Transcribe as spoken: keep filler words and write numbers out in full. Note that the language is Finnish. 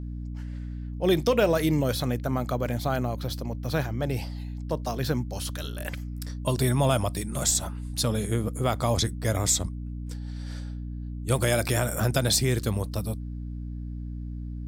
Olin todella innoissani tämän kaverin sainauksesta, mutta sehän meni totaalisen poskelleen. Oltiin molemmat innoissa. Se oli hy- hyvä kausi kerhossa, jonka jälkeen hän, hän tänne siirtyi, mutta tot...